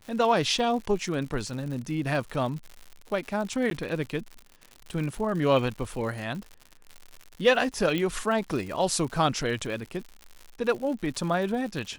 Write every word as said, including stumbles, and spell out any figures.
And though I shall put you in prison, and indeed have come, quite contrary to etiquette, to inform you of it beforehand, yet I tell you frankly, also contrary to etiquette, that it won't be to my advantage.